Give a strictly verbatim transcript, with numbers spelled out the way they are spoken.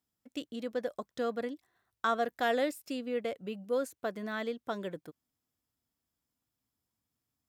രണ്ടായിരത്തിഇരുപത് ഒക്ടോബറിൽ അവർ കളേഴ്സ് ടിവിയുടെ big boss പതിനാലിൽ പങ്കെടുത്തു.